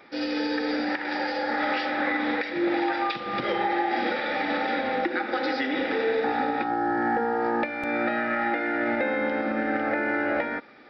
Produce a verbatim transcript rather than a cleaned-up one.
Apa di sini?